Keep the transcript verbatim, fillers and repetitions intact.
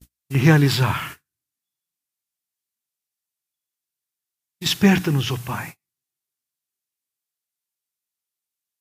e realizar. Desperta-nos, ó Pai.